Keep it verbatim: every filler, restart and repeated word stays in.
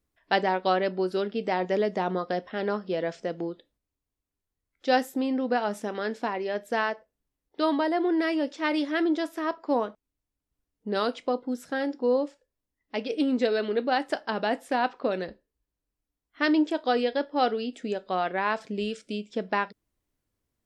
و در غار بزرگی در دل دماغه پناه گرفته بود. جاسمین رو به آسمان فریاد زد. دنبالمون نیا کری، همینجا صبر کن. ناک با پوزخند گفت اگه اینجا بمونه باید تا ابد صبر کنه. همین که قایق پارویی توی غار رفت، لیف دید که بقیه